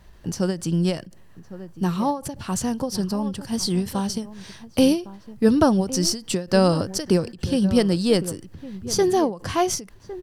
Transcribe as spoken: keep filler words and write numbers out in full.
缆车的经验，然后在爬山的过程中你就开始会发现，诶，原本我只是觉得这里有一片一片的叶子，现在我开始